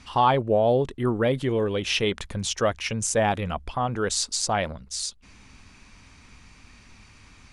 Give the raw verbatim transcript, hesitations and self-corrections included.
high-walled, irregularly shaped construction sat in a ponderous silence.